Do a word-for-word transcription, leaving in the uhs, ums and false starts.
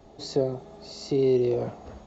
серия